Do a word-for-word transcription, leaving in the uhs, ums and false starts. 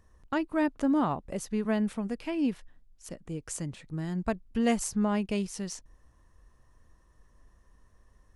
"I grabbed them up as we ran from the cave," said the eccentric man, "but bless my gaiters,